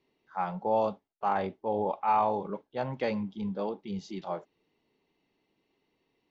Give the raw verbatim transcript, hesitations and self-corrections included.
行過大埔滘綠茵徑見到電視台